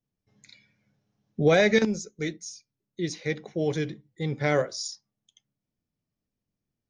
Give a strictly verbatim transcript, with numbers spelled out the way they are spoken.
Wagons Lits is headquartered in Paris.